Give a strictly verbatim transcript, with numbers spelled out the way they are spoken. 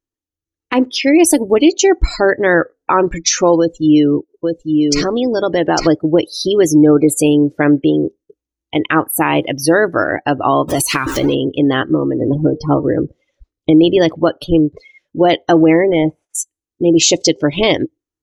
I'm curious, like, what did your partner on patrol with you, with you, tell me a little bit about like what he was noticing from being an outside observer of all of this happening in that moment in the hotel room, and maybe like what came, what awareness maybe shifted for him?